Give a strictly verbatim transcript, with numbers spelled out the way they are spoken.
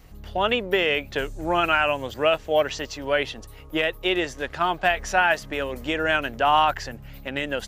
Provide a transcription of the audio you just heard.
plenty big to run out on those rough water situations, yet it is the compact size to be able to get around in docks and, and in those